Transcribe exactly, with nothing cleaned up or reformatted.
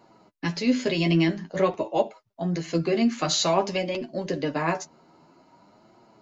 Natuerferieningen roppe op om de fergunning foar sâldwinning ûnder de waard te hâlden.